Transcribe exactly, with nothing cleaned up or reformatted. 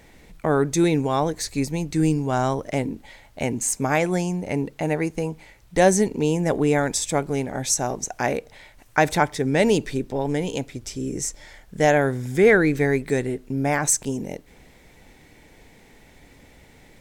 or doing well, excuse me, doing well and and smiling and, and everything doesn't mean that we aren't struggling ourselves. I, I've talked to many people, many amputees that are very, very good at masking it.